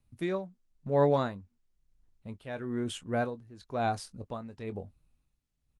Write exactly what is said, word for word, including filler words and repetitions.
Veal, more wine. And Caderousse rattled his glass upon the table.